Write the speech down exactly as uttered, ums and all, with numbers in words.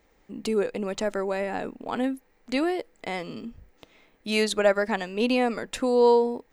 do it in whichever way I want to do it and use whatever kind of medium or tool